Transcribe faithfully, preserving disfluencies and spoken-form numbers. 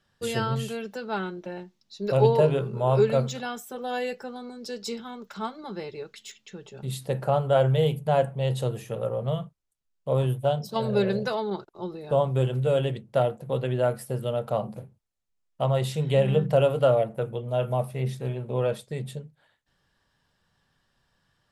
sonuç. Uyandırdı bende. Şimdi Tabii o tabii ölümcül muhakkak hastalığa yakalanınca Cihan kan mı veriyor küçük çocuğa? işte kan vermeye ikna etmeye çalışıyorlar onu. O yüzden Son bölümde o mu e, oluyor? son bölümde öyle bitti artık. O da bir dahaki sezona kaldı. Ama işin gerilim tarafı da var tabii. Bunlar mafya işleriyle uğraştığı için